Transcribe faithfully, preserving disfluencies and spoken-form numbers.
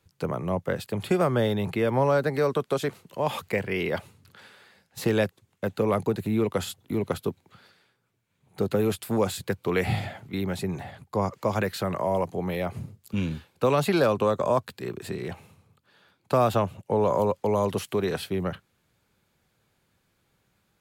tämän nopeasti. Mutta hyvä meininki ja me ollaan jotenkin oltu tosi ahkeria sille, että, että ollaan kuitenkin julkaistu, julkaistu tota just vuosi sitten tuli viimeisin kahdeksan albumia. Mm. Että ollaan sille oltu aika aktiivisia. Taas on olla, olla, olla oltu studiossa viime